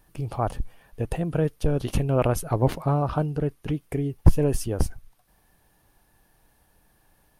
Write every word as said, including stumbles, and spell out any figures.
hot. The temperature cannot rise above one hundred degrees Celsius.